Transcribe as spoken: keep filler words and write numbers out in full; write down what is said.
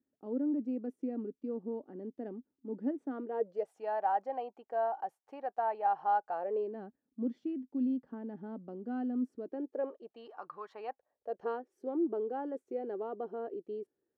औरङ्गजेबस्य मृत्योः अनन्तरं मुघल् साम्राज्यस्य राजनैतिक अस्थिरतायाः कारणेन मुर्शिद् कुली खानः बङ्गालं स्वतन्त्रम् इति अघोषयत् तथा स्वं बङ्गालस्य नवाबः इति